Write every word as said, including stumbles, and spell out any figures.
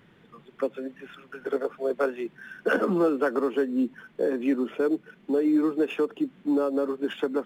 Pracownicy służby zdrowia są najbardziej zagrożeni wirusem. No i różne środki na, na różnych szczeblach